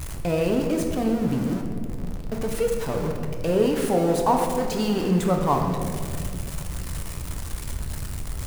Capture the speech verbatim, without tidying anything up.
A is playing B. At the fifth hole, A falls off the tee into a pond.